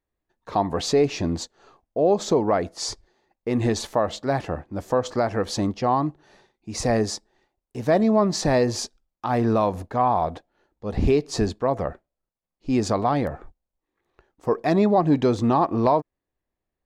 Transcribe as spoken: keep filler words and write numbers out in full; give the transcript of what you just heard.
Conversations also writes in his first letter, in the first letter of Saint John, he says, if anyone says, I love God, but hates his brother, he is a liar. For anyone who does not love